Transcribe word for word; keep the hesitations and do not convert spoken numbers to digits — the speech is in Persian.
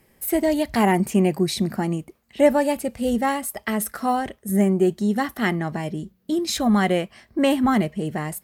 صدای قرنطینه گوش می‌کنید. روایت پیوست از کار، زندگی و فناوری. این شماره مهمان پیوست